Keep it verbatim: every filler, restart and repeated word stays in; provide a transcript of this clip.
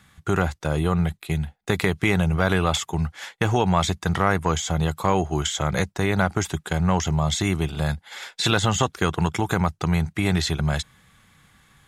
pyrähtää jonnekin, tekee pienen välilaskun ja huomaa sitten raivoissaan ja kauhuissaan, ettei enää pystykään nousemaan siivilleen, sillä se on sotkeutunut lukemattomiin pienisilmäisiin